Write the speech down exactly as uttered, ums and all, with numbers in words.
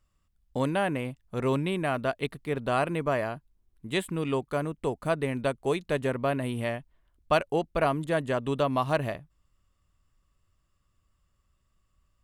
ਉਨ੍ਹਾਂ ਨੇ ਰੋਨੀ ਨਾਂ ਦਾ ਇੱਕ ਕਿਰਦਾਰ ਨਿਭਾਇਆ, ਜਿਸ ਨੂੰ ਲੋਕਾਂ ਨੂੰ ਧੋਖਾ ਦੇਣ ਦਾ ਕੋਈ ਤਜਰਬਾ ਨਹੀਂ ਹੈ, ਪਰ ਉਹ ਭਰਮ ਜਾਂ ਜਾਦੂ ਦਾ ਮਾਹਰ ਹੈ।